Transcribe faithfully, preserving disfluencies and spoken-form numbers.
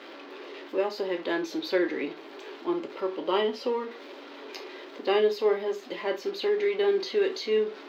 We also have done some surgery on the purple dinosaur. The dinosaur has had some surgery done to it too.